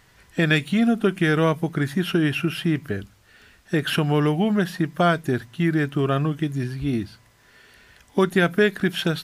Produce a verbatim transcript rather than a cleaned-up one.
Εν εκείνο το καιρό αποκριθής ο Ιησούς είπε: «Εξομολογούμε σοι, Πάτερ, Κύριε του ουρανού και της γης, ότι απέκρυψας